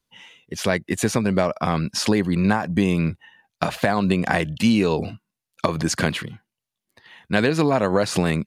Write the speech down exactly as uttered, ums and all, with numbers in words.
It's like, it says something about um, slavery not being a founding ideal of this country. Now, there's a lot of wrestling